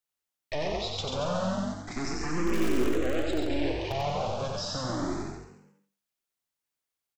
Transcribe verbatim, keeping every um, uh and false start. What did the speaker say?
And to learn this enemy, you are to be a part of that song.